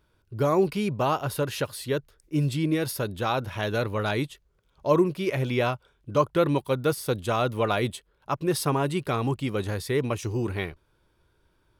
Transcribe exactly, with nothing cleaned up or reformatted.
گاؤں کی بااثر شخصیت انجینئر سجاد حیدر وڑاءچ اور ان کی اہلیہ ڈاکٹر مقدس سجاد وڑاءچ اپنے سماجی کاموں کی وجہ سے مشہور ہیں۔